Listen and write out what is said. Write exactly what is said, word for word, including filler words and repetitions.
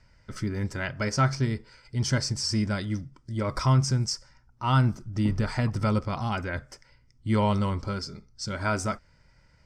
through the internet. But it's actually interesting to see that you your accountants and the, the head developer at Adept, you all know in person. So it has that